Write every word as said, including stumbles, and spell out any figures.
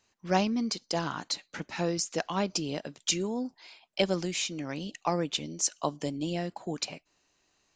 Raymond Dart proposed the idea of dual evolutionary origins of the neocortex.